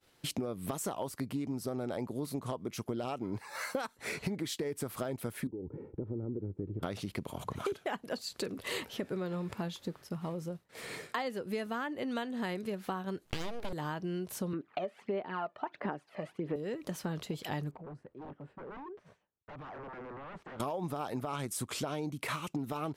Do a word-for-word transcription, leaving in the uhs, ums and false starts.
nicht nur Wasser ausgegeben, sondern einen großen Korb mit Schokoladen hingestellt zur freien Verfügung. Davon haben wir tatsächlich reichlich Gebrauch gemacht. Ja, das stimmt. Ich habe immer noch ein paar Stück zu Hause. Also, wir waren in Mannheim. Wir waren eingeladen zum S W R Podcast Festival. Das war natürlich eine große Ehre für uns. Der Raum war in Wahrheit zu klein, die Karten waren